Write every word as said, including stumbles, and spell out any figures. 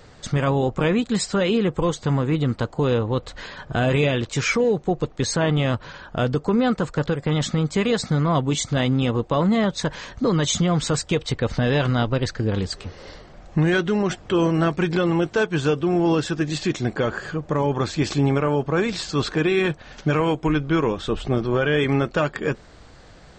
с мирового правительства, или просто мы видим такое вот реалити-шоу по подписанию документов, которые, конечно, интересны, но обычно не выполняются. Ну, начнем со скептиков, наверное, Борис Кагарлицкий. Ну, я думаю, что на определенном этапе задумывалось это действительно как прообраз, если не мирового правительства, скорее мирового политбюро. Собственно говоря, именно так это